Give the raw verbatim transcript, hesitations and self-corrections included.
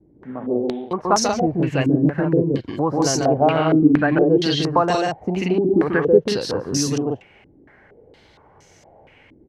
Und zwar mit seinen Verbündeten, Russland, Iran, die libanesische Hisbollah sind die guten Unterstützer des syrischen